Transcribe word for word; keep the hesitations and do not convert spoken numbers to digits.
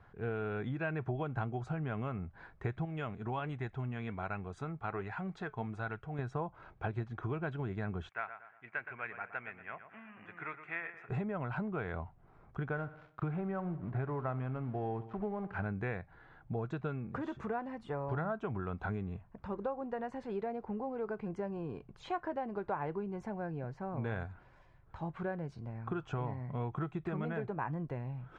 어, 이란의 보건당국 설명은 대통령, 로하니 대통령이 말한 것은 바로 이 항체 검사를 통해서 밝혀진 그걸 가지고 얘기한 것이다. 일단 그 말이 맞다면요. 이제 그렇게 해명을 한 거예요. 그러니까는 그 해명대로라면은 뭐 수긍은 가는데 뭐 어쨌든 그래도 불안하죠. 불안하죠, 물론 당연히. 더더군다나 사실 이란의 공공의료가 굉장히 취약하다는 걸 또 알고 있는 상황이어서 네. 더 불안해지네요. 그렇죠. 네. 어, 그렇기 때문에 국민들도 많은데.